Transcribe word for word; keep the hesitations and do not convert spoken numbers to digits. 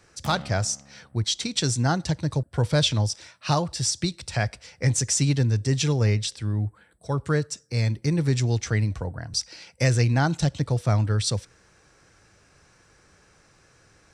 podcast, which teaches non-technical professionals how to speak tech and succeed in the digital age through corporate and individual training programs. As a non-technical founder, so